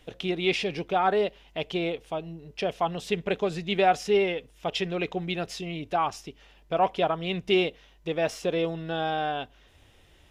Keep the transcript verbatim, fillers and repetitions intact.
per chi riesce a giocare è che fa, cioè, fanno sempre cose diverse facendo le combinazioni di tasti, però chiaramente deve essere un...